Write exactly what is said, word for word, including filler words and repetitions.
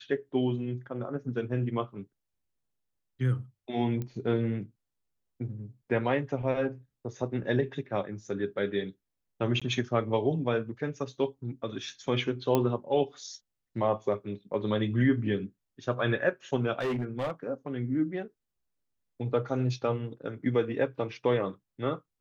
Steckdosen, kann alles in sein Handy machen. Ja. Und ähm, der meinte halt, das hat ein Elektriker installiert bei denen. Da habe ich mich gefragt, warum? Weil du kennst das doch, also ich zum Beispiel zu Hause habe auch Smart-Sachen, also meine Glühbirnen. Ich habe eine App von der eigenen Marke, von den Glühbirnen, und da kann ich dann ähm, über die App dann steuern, ne?